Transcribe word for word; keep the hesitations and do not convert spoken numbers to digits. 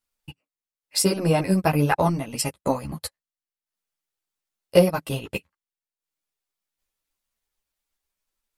Silmien ympärillä onnelliset poimut. Eeva Kilpi.